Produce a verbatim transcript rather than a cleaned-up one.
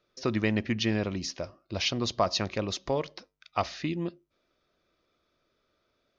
Presto divenne più generalista, lasciando spazio anche allo sport, a film